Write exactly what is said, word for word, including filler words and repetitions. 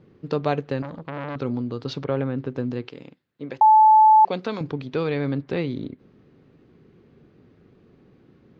punto aparte, ¿no? Otro mundo. Entonces probablemente tendré que investigar. Cuéntame un poquito brevemente y